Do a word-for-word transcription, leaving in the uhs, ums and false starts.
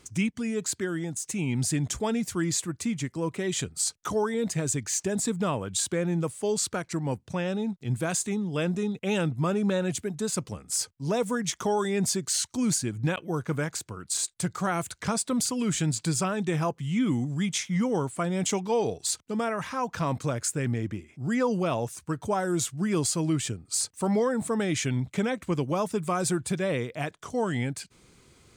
Deeply experienced teams in twenty-three strategic locations. Corient has extensive knowledge spanning the full spectrum of planning, investing, lending, and money management disciplines. Leverage Corient's exclusive network of experts to craft custom solutions designed to help you reach your financial goals, no matter how complex they may be. Real wealth requires real solutions. For more information, connect with a wealth advisor today at Corient.